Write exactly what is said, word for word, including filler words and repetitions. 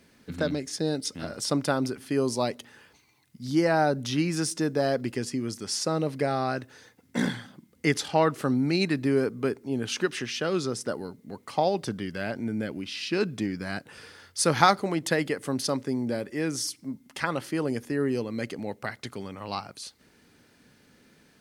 if mm-hmm. that makes sense. Yeah. Uh, sometimes it feels like, yeah, Jesus did that because he was the Son of God. It's hard for me to do it, but you know, Scripture shows us that we're we're called to do that, and then that we should do that. So how can we take it from something that is kind of feeling ethereal and make it more practical in our lives?